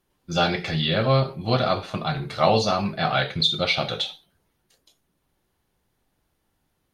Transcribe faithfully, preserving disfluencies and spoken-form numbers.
Seine Karriere wurde aber von einem grausamen Ereignis überschattet.